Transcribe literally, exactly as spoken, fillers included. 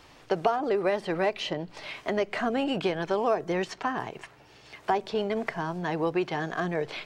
the bodily resurrection, and the coming again of the Lord. There's five. Thy kingdom come, thy will be done on earth.